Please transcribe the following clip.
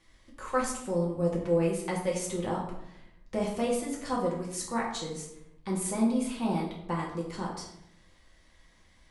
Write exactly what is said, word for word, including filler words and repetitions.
Crestfallen were the boys as they stood up, their faces covered with scratches and Sandy's hand badly cut.